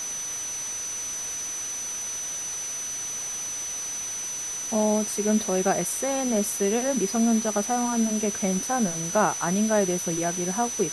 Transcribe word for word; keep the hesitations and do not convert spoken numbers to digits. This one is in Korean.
어, 지금 저희가 에스엔에스를 미성년자가 사용하는 게 괜찮은가 아닌가에 대해서 이야기를 하고